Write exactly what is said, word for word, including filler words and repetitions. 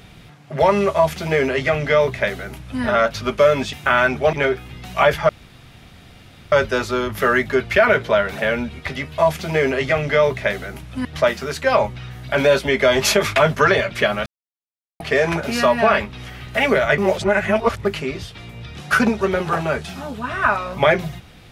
One afternoon, a young girl came in yeah. uh, to the Burns, and one, you know, I've heard, heard there's a very good piano player in here, and could you, afternoon, a young girl came in, yeah. play to this girl, and there's me going to, I'm brilliant at piano, walk in and yeah, start yeah. playing. Anyway, I wasn't how the keys, couldn't remember a note. Oh wow! My